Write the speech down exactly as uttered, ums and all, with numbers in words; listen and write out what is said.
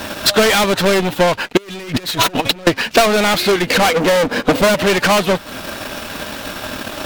It's great advertising for Beaton League District Football tonight. That was an absolutely cracking game, and fair play to Cosmo.